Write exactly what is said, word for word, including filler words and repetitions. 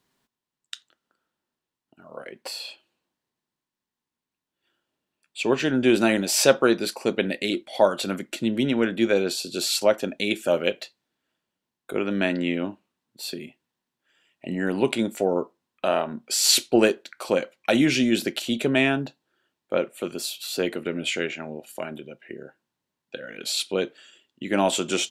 All right. So what you're going to do is now you're going to separate this clip into eight parts, and a convenient way to do that is to just select an eighth of it, go to the menu, let's see, and you're looking for um, split clip. I usually use the key command, but for the sake of demonstration we'll find it up here. There it is, split. You can also just